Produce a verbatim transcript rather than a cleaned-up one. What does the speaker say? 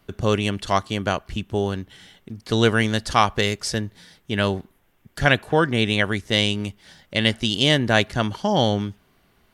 the podium talking about people and delivering the topics and, you know, kind of coordinating everything. And at the end, I come home